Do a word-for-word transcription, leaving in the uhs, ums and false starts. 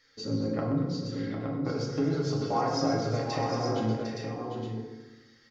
systems and governance. But as there's a supply side to that technology, technology